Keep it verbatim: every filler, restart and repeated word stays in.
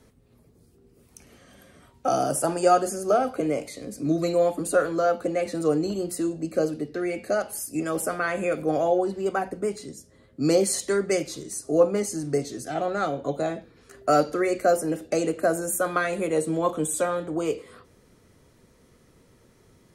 Uh, some of y'all, this is love connections. Moving on from certain love connections or needing to, because with the Three of Cups, you know, somebody here going to always be about the bitches. Mister Bitches or Missus Bitches. I don't know, okay? Uh, Three of Cups and the Eight of Cups is somebody here that's more concerned with